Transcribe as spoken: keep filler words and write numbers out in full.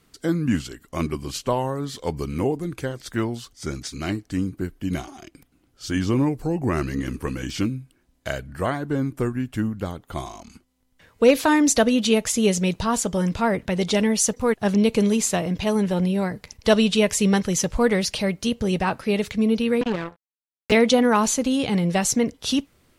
and music under the stars of the Northern Catskills since nineteen fifty-nine. Seasonal programming information at drive in thirty-two dot com. Wave Farms W G X C is made possible in part by the generous support of Nick and Lisa in Palinville, New York. W G X C monthly supporters care deeply about Creative Community Radio. Their generosity and investment keep